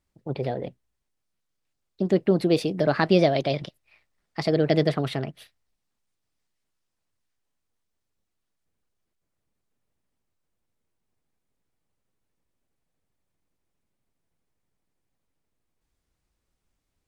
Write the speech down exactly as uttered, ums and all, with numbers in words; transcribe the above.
উঠে যাওয়া যায়, কিন্তু একটু উঁচু বেশি, ধরো হাঁপিয়ে যাওয়া, এটাই আর কি। আশা করি ওটাতে তো সমস্যা নাই।